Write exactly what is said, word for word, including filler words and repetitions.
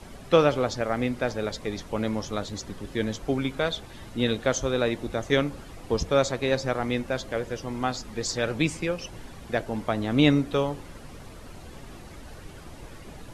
todas las herramientas de las que disponemos las instituciones públicas y, en el caso de la Diputación, pues todas aquellas herramientas que a veces son más de servicios, de acompañamiento,